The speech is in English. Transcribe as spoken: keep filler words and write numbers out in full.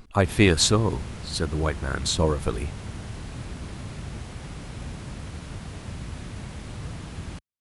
"I fear so," said the white man sorrowfully.